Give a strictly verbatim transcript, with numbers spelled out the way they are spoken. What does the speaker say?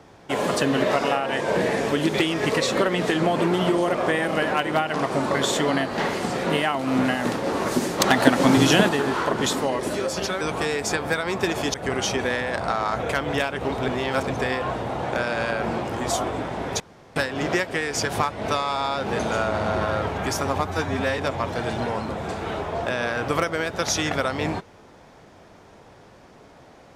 Facendoli parlare con gli utenti, che è sicuramente il modo migliore per arrivare a una comprensione e a un, anche una condivisione dei propri sforzi. Io sinceramente credo che sia veramente difficile riuscire a cambiare completamente eh, il suo. Cioè, l'idea che si è fatta del, che è stata fatta di lei da parte del mondo eh, dovrebbe metterci veramente